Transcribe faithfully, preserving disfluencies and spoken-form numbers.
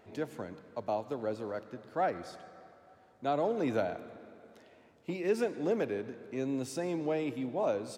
different about the resurrected Christ. Not only that, he isn't limited in the same way he was